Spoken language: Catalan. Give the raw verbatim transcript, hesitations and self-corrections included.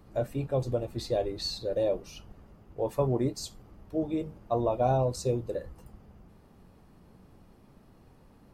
a fi que els beneficiaris, hereus o afavorits puguin al·legar el seu dret.